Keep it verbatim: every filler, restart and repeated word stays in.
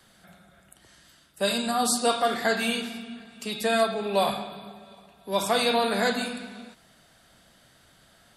فإن أصدق الحديث كتاب الله وخير الهدي